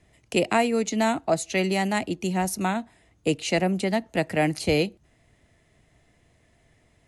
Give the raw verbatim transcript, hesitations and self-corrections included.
કે આ યોજના ઓસ્ટ્રેલિયાના ઇતિહાસમાં એક શરમજનક પ્રકરણ છે.